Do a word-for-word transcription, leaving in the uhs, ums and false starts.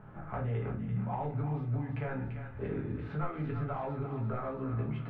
Hani algımız buyken e, sınav öncesinde algımız daralır demiştik.